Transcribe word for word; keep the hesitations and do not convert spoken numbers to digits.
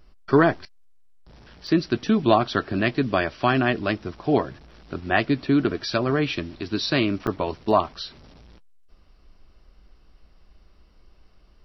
Correct. Since the two blocks are connected by a finite length of cord, the magnitude of acceleration is the same for both blocks.